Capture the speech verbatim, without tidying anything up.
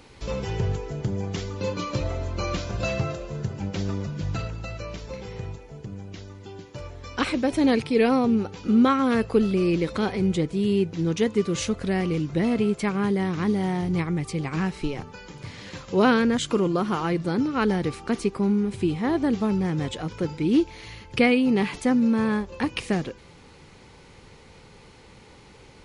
أحبتنا الكرام، مع كل لقاء جديد نجدد الشكر للباري تعالى على نعمة العافية، ونشكر الله أيضا على رفقتكم في هذا البرنامج الطبي كي نهتم أكثر